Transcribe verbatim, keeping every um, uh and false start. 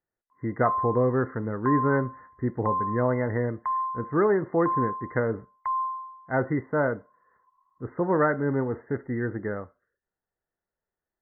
He got pulled over for no reason. People have been yelling at him. It's really unfortunate because, as he said, the civil rights movement was fifty years ago.